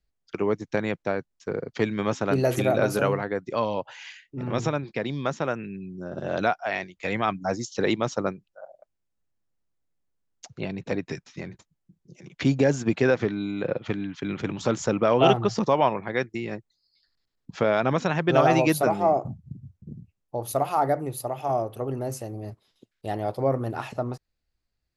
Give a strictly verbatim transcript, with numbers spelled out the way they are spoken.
الروايات التانية بتاعت فيلم مثلا الفيل الفيل الازرق الازرق مثلا. والحاجات دي. اه يعني امم. مثلا كريم مثلا، آه، لا يعني كريم عبد العزيز تلاقيه مثلا، يعني تالت يعني، يعني في جذب كده في ال- في ال- في ال- في المسلسل بقى، وغير فاهمك. القصة طبعا والحاجات دي يعني. فانا مثلا احب لا لا، النوعية دي هو جدا يعني. بصراحة، هو بصراحة عجبني بصراحة تراب الماس يعني، يعني يعتبر من أحسن